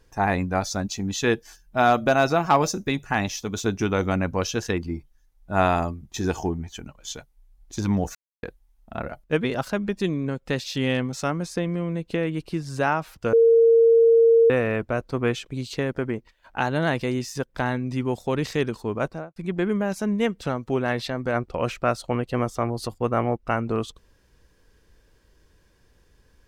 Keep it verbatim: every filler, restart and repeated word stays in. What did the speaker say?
ته این داستان چی میشه. به نظر حواست به این پنج تا به صورت جداگانه باشه خیلی چیز خوب میتونه باشه، چیز مفید. آره ببین آخه بدون نکتهش چیه، مثلا مثل این میمونه که یکی ضعف داره، بعد تو بهش میگی که ببین الان اگه یه چیز قندی بخوری خیلی خوبه، بعد طرف میگه ببین من اصلا نمیتونم بلندشم برم تا آشپزخونه که مثلا واسه خودم قند درست کنم.